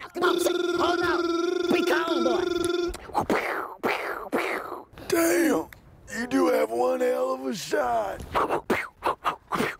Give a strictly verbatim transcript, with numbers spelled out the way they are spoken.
Come on, hold on. Be calm, boy. Damn, you do have one hell of a shot.